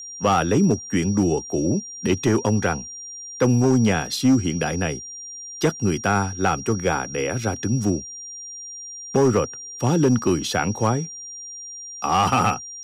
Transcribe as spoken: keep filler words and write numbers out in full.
và lấy một chuyện đùa cũ để trêu ông rằng trong ngôi nhà siêu hiện đại này, chắc người ta làm cho gà đẻ ra trứng vuông. Poirot phá lên cười sảng khoái. À,